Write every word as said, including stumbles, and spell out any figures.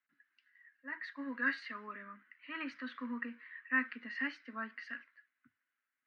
Läks kuhugi asja uurima, helistas kuhugi, rääkides hästi vaikselt.